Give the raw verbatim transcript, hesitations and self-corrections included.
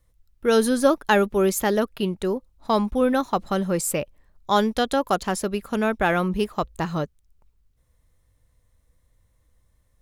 প্ৰযোজক আৰু পৰিচালক কিন্তু সম্পূৰ্ণ সফল হৈছে অন্তত কথাছবিখনৰ প্ৰাৰম্ভিক সপ্তাহত